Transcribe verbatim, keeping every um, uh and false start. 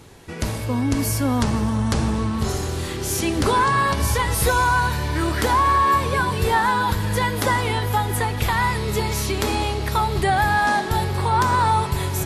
封锁，星光闪烁，如何拥有？站在远方才看见星空的轮廓。